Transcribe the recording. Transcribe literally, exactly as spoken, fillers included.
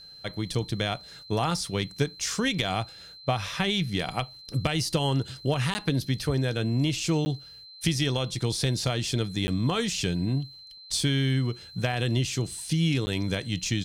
like we talked about last week, that trigger behavior based on what happens between that initial physiological sensation of the emotion to that initial feeling that you choose